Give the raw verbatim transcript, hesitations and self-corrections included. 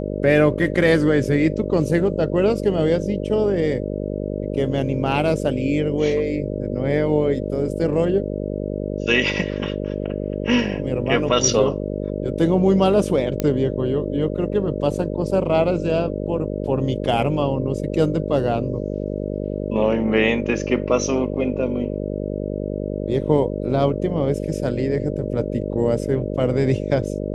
Pero, ¿qué crees, güey? Seguí tu consejo. ¿Te acuerdas que me habías dicho de que me animara a salir, güey, de nuevo y todo este rollo? Sí. No, mi ¿Qué hermano, pues pasó? yo, yo tengo muy mala suerte, viejo. Yo, yo creo que me pasan cosas raras ya por, por mi karma o no sé qué ande pagando. No inventes, ¿qué pasó? Cuéntame. Viejo, la última vez que salí, déjate platico, hace un par de días.